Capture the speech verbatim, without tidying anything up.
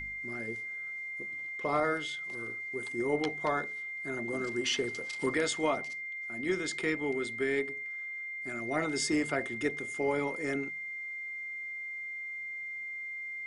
my pliers or with the oval part, and I'm going to reshape it. Well, guess what? I knew this cable was big, and I wanted to see if I could get the foil in